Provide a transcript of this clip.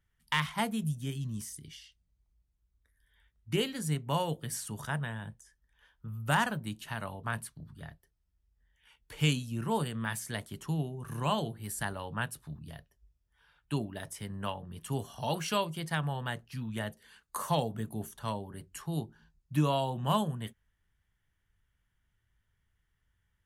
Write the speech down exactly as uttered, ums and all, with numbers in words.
احد دیگه ای نیستش. دل ز باغ سخنت ورد کرامت بوید، پیرو مسلک تو راه سلامت پوید. دولت نام تو حاشا که تمامت جوید، کاب گفتار تو دامان